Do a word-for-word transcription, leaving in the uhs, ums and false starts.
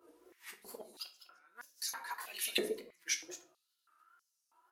Qualifiziert.